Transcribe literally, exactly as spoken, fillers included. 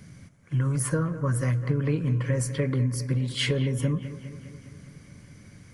Louisa was actively interested in spiritualism.